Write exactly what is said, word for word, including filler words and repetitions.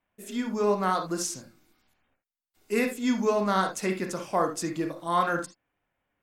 if you will not listen, if you will not take it to heart to give honor to